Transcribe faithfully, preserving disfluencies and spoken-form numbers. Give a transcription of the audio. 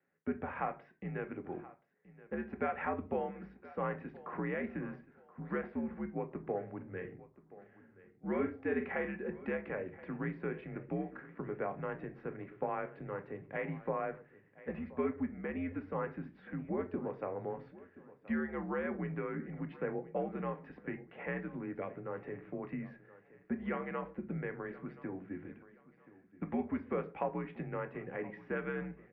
but perhaps inevitable. And it's about how the bomb's scientist creators wrestled with what the bomb would mean. Rhodes dedicated a decade to researching the book from about nineteen seventy-five to nineteen eighty-five, and he spoke with many of the scientists who worked at Los Alamos during a rare window in which they were old enough to speak candidly about the nineteen forties, but young enough that the memories were still vivid. The book was first published in nineteen eighty-seven,